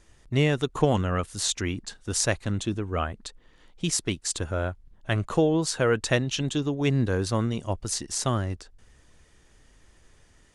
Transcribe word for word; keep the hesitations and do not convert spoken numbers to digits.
Near the corner of the street, the second to the right, he speaks to her, and calls her attention to the windows on the opposite side.